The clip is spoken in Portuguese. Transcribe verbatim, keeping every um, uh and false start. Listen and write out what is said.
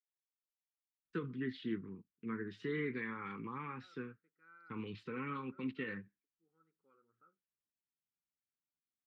Seu objetivo, emagrecer, ganhar Não, massa, ficar ficar ficar monstrão, como que é? tipo Ronnie Coleman, sabe?